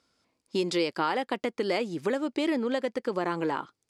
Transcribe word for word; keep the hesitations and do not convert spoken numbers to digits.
இன்றைய காலகட்டத்துல இவ்வளவு பேரு நூலகத்துக்கு வராங்களா?